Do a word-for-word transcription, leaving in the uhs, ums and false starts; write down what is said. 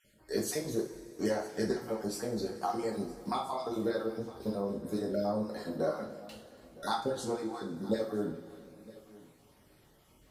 It seems that, yeah, it definitely seems it. I mean, my father's a veteran, you know, Vietnam, and uh, I personally would never